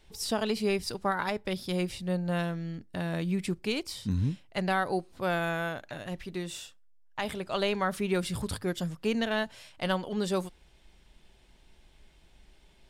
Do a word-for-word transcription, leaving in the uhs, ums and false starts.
Sarah Lizzie heeft op haar iPadje heeft ze een um, uh, YouTube Kids. Mm-hmm. En daarop uh, heb je dus eigenlijk alleen maar video's die goedgekeurd zijn voor kinderen. En dan om de zoveel